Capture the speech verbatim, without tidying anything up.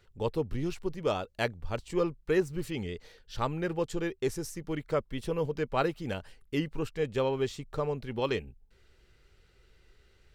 গত বৃহস্পতিবার এক ভার্চুয়াল প্রেস ব্রিফিংয়ে সামনের বছরের এসএসসি পরীক্ষা পেছানো হতে পারে কিনা এই প্রশ্নের জবাবে শিক্ষামন্ত্রী বলেন